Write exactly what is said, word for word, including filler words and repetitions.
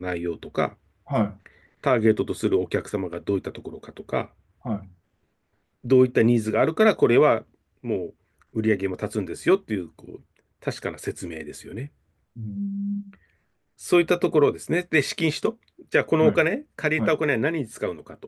内容とか、はい。ターゲットとするお客様がどういったところかとか、はい。どういったニーズがあるから、これはもう売り上げも立つんですよっていう、こう、確かな説明ですよね。うん。そういったところですね。で、資金使途。じゃあ、このおはい。金、借りはい。たお金は何に使うのかと。